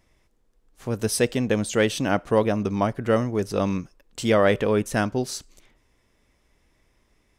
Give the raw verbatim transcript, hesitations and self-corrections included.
For the second demonstration, I programmed the microdrone with some T R eight oh eight samples.